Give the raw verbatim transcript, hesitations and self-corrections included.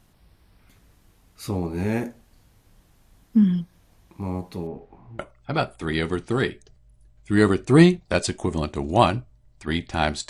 そうね。うん。まあ、あと。How about three over three? three over three, that's equivalent to one. three times